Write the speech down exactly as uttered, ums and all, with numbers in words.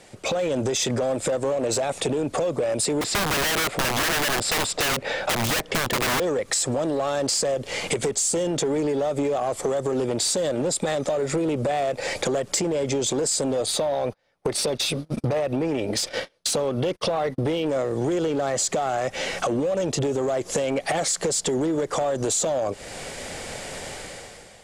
Planned this should go on forever on his afternoon programs, he received a letter from a gentleman in some state objecting to the lyrics. One line said, "If it's sin to really love you, I'll forever live in sin." And this man thought it was really bad to let teenagers listen to a song with such bad meanings. So Dick Clark, being a really nice guy, uh, wanting to do the right thing, asked us to re-record the song.